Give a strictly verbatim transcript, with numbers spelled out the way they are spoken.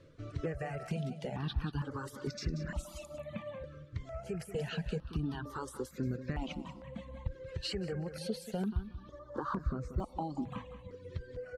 ve verdiğin değer kadar vazgeçilmez. Kimseye hak ettiğinden fazlasını verme. Şimdi mutsuzsan daha fazla olma.